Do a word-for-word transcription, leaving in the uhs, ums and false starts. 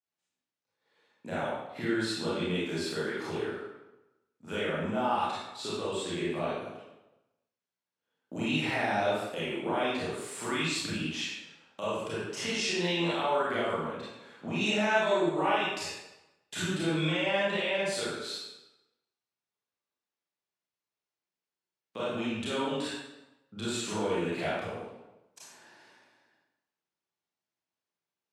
Now, here's, let me make this very clear. They are not supposed to get violent. We have a right of free speech, of petitioning our government. We have a right to demand answers. But we don't destroy the Capitol.